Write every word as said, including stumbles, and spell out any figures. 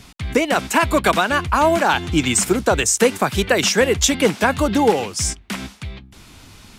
Ven a Taco Cabana ahora y disfruta de steak fajita y shredded chicken taco duos.